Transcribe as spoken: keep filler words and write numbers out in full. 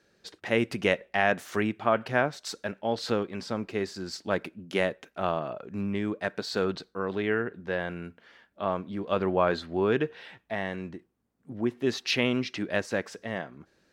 pay to get ad-free podcasts, and also in some cases like get uh, new episodes earlier than um, you otherwise would. And with this change to S X M,